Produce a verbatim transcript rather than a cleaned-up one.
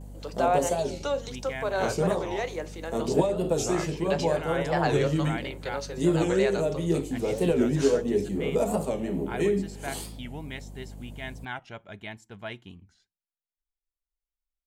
Todos estaban ahí todos listos para, para pelear y al final no se dio. Gracias a Dios no, que no se dio una pelea tanto. I would suspect he will miss this weekend's matchup against the Vikings.